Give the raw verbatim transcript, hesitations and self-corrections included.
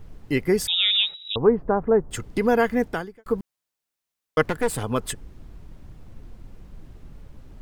एकै सबै स्टाफलाई छुट्टीमा राख्ने तालिकाको पटक्कै सहमत छु।